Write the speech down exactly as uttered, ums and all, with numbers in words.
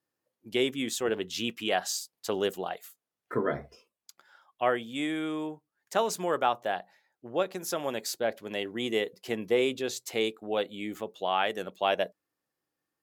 gave you sort of a G P S to live life. Correct. Are you, tell us more about that. What can someone expect when they read it? Can they just take what you've applied and apply that